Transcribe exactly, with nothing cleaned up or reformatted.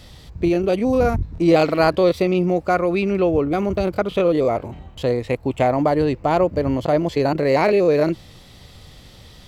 pidiendo ayuda, y al rato ese mismo carro vino y lo volvió a montar en el carro y se lo llevaron. Se, se escucharon varios disparos, pero no sabemos si eran reales o eran